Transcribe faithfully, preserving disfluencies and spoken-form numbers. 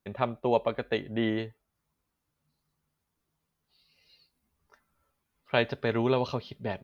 เห็นทำตัวปกติดีใครจะไปรู้แล้วว่าเขาคิดแบบ